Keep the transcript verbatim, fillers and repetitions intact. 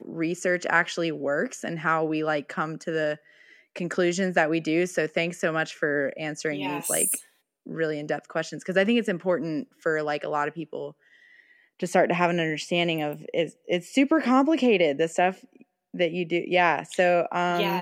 research actually works and how we like come to the conclusions that we do. So thanks so much for answering yes. these like really in-depth questions, because I think it's important for like a lot of people to start to have an understanding of it's, it's super complicated, the stuff that you do. Yeah. So, um, yeah.